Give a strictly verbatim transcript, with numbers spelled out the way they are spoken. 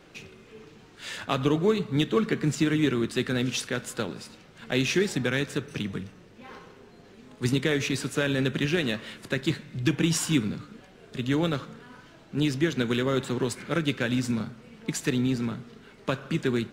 А другой не только консервируется экономическая отсталость, а еще и собирается прибыль. Возникающее социальное напряжение в таких депрессивных регионах неизбежно выливаются в рост радикализма, экстремизма, подпитывает